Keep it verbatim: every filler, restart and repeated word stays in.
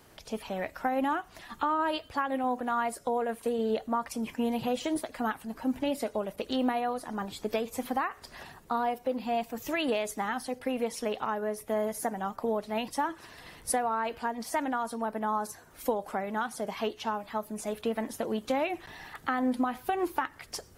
here at Krona. I plan and organise all of the marketing communications that come out from the company, so all of the emails, I manage the data for that. I've been here for three years now, so previously I was the seminar coordinator. So I planned seminars and webinars for Krona, so the H R and health and safety events that we do. And my fun fact